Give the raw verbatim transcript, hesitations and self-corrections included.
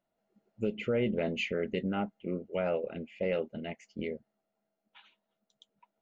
The trade venture did not do well and failed the next year.